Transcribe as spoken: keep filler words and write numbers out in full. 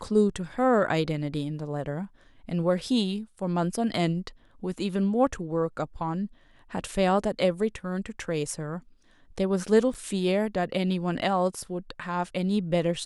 clue to her identity in the letter, and where he, for months on end, with even more to work upon, had failed at every turn to trace her, there was little fear that anyone else would have any better